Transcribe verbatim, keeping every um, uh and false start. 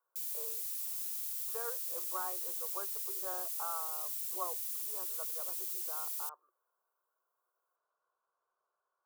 a nurse, and Brian is a worship leader. Um, well, he has another job. I think he's a um,